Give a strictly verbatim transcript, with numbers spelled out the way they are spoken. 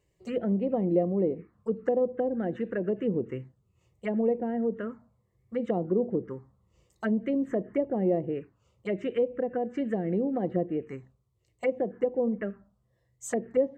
ती अंगी बांधल्यामुळे उत्तरोत्तर माझी प्रगती होते. यामुळे काय होतं, मी जागरूक होतो. अंतिम सत्य काय आहे याची एक प्रकारची जाणीव माझ्यात येते. हे सत्य कोणतं? सत्य